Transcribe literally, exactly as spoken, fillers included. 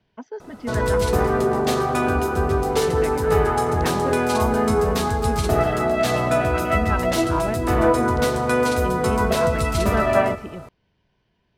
Was ist mit dieser Dankbarkeit? Sehr, sehr gerne. Dankesformeln sind typische Formeln am Ende eines Arbeitstages, in denen die Arbeitgeberseite ihr